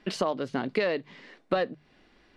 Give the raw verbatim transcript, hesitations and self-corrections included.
salt is not good, but